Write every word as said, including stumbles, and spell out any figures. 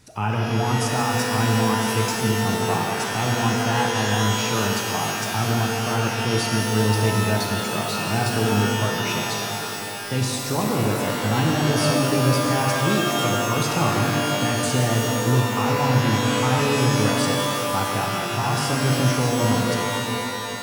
I don't want stocks, I want fixed income products. I want that, I want insurance products. I want private placement real estate investment trusts, master limited partnerships. They struggle with it, and I met somebody this past week for the first time that said, look, I want to be highly aggressive. I've got my costs under control and